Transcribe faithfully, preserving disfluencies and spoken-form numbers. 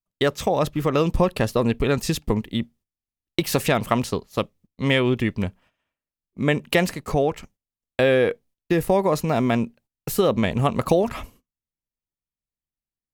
jeg tror også, vi får lavet en podcast om det på et eller andet tidspunkt i ikke så fjern fremtid, så mere uddybende. Men ganske kort. Øh, det foregår sådan, at man sidder med en hånd med kort,